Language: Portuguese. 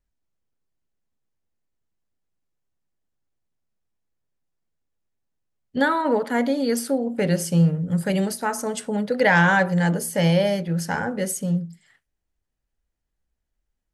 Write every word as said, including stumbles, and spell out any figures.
Não, eu voltaria super, assim. Não foi nenhuma situação, tipo, muito grave, nada sério, sabe? Assim.